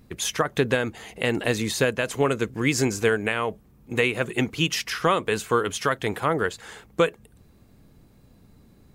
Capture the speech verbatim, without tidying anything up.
obstructed them. And as you said, that's one of the reasons they're now they have impeached Trump is for obstructing Congress. But